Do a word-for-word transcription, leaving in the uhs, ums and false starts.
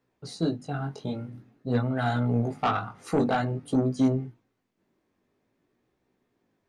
是家庭仍然无法负担租金。